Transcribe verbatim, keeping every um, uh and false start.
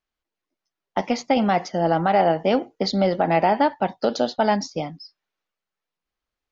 Aquesta imatge de la Mare de Déu és més venerada per tots els valencians.